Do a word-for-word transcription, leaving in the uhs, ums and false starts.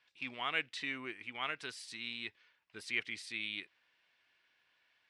He wanted to he wanted to see the C F T C